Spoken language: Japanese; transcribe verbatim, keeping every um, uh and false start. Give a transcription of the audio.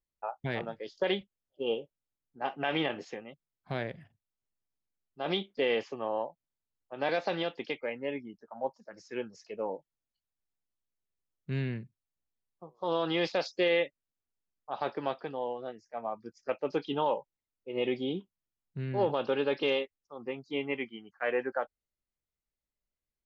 あの、なんはい。か光ってな、波なんですよね。はい。波って、その、まあ長さによって結構エネルギーとか持ってたりするんですけど、うん。そその入射して、まあ、薄膜の、何ですか、まあ、ぶつかった時のエネルギーを、うん。まあ、どれだけ、その電気エネルギーに変えれるかっ